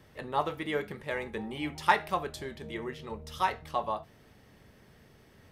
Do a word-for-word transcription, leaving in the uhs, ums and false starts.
Another video comparing the new type cover two to the original type cover.